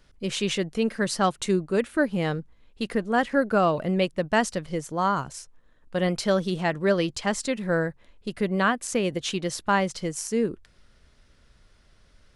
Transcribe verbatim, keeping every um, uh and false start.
If she should think herself too good for him, he could let her go and make the best of his loss. But until he had really tested her, he could not say that she despised his suit.